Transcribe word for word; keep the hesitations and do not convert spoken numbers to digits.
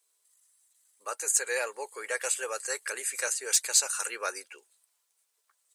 Batez ere alboko irakasle batek kalifikazio eskasak jarri baditu.